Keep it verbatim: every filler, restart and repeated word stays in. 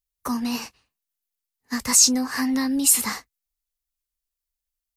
ごめん。私の判断ミスだ。